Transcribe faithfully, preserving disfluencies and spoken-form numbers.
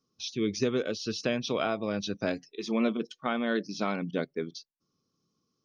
to exhibit a substantial avalanche effect is one of its primary design objectives.